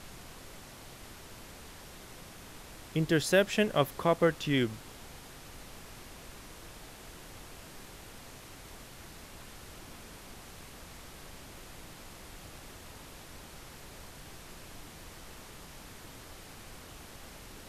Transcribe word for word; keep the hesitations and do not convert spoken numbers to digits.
Interception of copper tube.